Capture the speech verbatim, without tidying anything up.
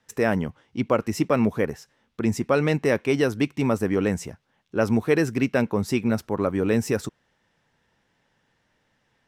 este año y participan mujeres, principalmente aquellas víctimas de violencia. Las mujeres gritan consignas por la violencia.